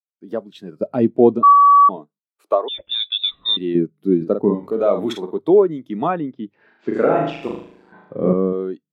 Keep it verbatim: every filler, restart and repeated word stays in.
яблочный этот iPod второй. И, то есть такой, когда вышел такой тоненький, маленький, с экранчиком.